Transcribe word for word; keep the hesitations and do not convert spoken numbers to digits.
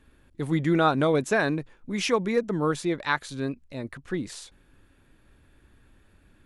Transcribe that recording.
If we do not know its end, we shall be at the mercy of accident and caprice.